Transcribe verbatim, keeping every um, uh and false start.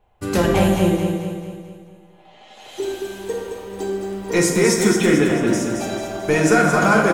S S Türkçe ile benzer haber ve